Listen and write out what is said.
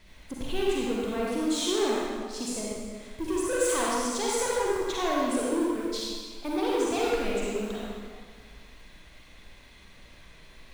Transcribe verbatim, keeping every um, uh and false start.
The pantry window, I feel sure, she said, because this house is just like Uncle Charlie's at Woodbridge, and that is their pantry window.